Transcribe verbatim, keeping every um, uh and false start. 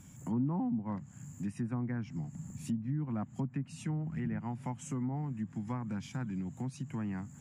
Au nombre de ces engagements figurent la protection et le renforcement du pouvoir d'achat de nos concitoyens